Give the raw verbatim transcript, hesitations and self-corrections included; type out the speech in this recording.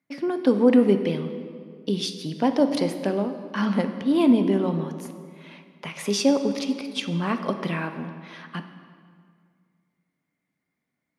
Všechno tu vodu vypil. I štípat to přestalo, ale pěny bylo moc. Tak si šel utřít čumák o trávu a